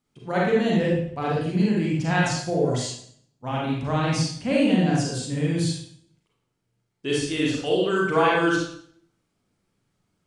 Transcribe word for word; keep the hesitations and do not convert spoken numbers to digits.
recommended by the Community Task Force. Rodney Price, K N S S News. This is Older Drivers